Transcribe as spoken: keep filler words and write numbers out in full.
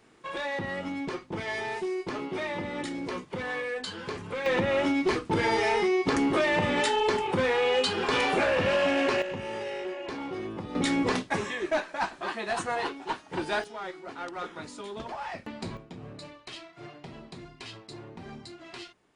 Okay, that's not it, because that's why I, I rock my solo.